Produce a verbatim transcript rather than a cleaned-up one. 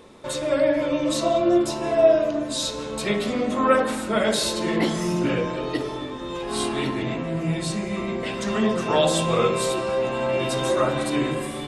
Tales on tales, taking breakfast in bed, sleeping easy, doing crosswords, it's attractive.